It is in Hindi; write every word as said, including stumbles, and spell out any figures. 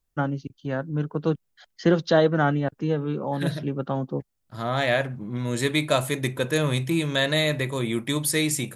बनानी सीखी यार, मेरे को तो सिर्फ चाय बनानी आती है अभी, ऑनेस्टली बताऊं तो। हाँ यार, मुझे भी काफी दिक्कतें हुई थी। मैंने देखो यूट्यूब से ही सीखा